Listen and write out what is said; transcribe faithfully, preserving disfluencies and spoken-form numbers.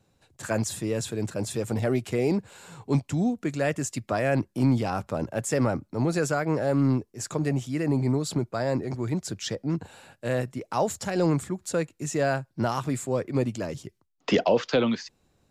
Transfers, für den Transfer von Harry Kane. Und du begleitest die Bayern in Japan. Erzähl mal, man muss ja sagen, ähm, es kommt ja nicht jeder in den Genuss, mit Bayern irgendwo hin zu chatten. Äh, die Aufteilung im Flugzeug ist ja nach wie vor immer die gleiche. Die Aufteilung ist